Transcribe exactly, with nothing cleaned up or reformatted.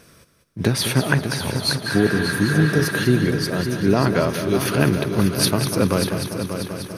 Das Vereinshaus wurde während des Krieges als Lager für Fremd- und Zwangsarbeiter